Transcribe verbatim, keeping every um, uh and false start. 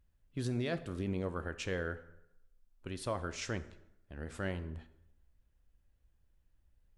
He was in the act of leaning over her chair, but he saw her shrink and refrained.